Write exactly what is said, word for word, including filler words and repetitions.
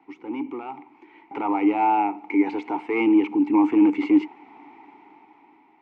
Sostenible, treballar, que ja s'està fent i es continua fent en eficiència